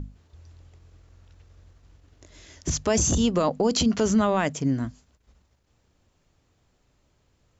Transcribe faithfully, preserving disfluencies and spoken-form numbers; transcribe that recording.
спасибо очень познавательно